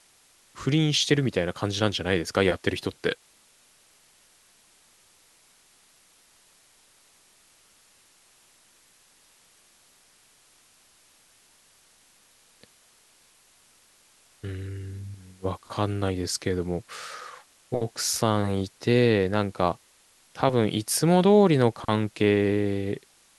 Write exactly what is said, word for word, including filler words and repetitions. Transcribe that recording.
不倫してるみたいな感じなんじゃないですか、やってる人って。うーん、わかんないですけれども、奥さんいて、なんか、多分いつも通りの関係